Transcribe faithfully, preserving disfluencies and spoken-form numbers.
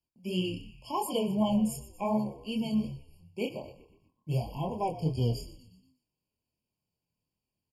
the positive ones are even bigger. Yeah, I would like to just